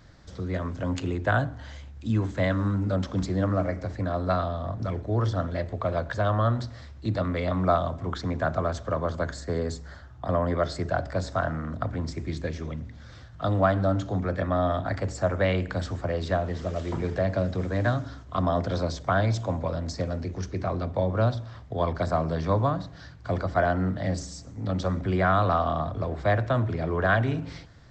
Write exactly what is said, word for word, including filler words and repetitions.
Estudiar amb tranquil·litat i ho fem doncs, coincidint amb la recta final de, del curs, en l'època d'exàmens i també amb la proximitat a les proves d'accés a la universitat que es fan a principis de juny. Enguany doncs, completem aquest servei que s'ofereix ja des de la Biblioteca de Tordera amb altres espais com poden ser l'Antic Hospital de Pobres o el Casal de Joves, que el que faran és doncs, ampliar l'oferta, ampliar l'horari